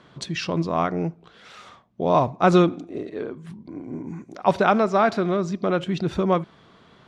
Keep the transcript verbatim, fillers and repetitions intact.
natürlich schon sagen, boah, also äh, auf der anderen Seite ne, sieht man natürlich eine Firma